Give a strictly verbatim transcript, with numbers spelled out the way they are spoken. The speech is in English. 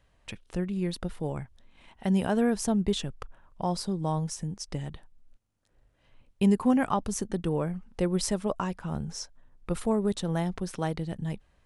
thirty years before, and the other of some bishop, also long since dead. In the corner opposite the door there were several icons, before which a lamp was lighted at night.